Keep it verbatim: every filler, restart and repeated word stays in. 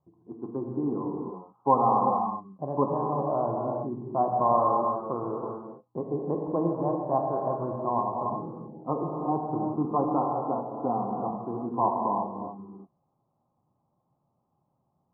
it's a big deal. But, um... And it's on a YouTube sidebar for... It, it, it plays next after every song from you. Oh, it's excellent. It's like that, that, um, that baby pop song.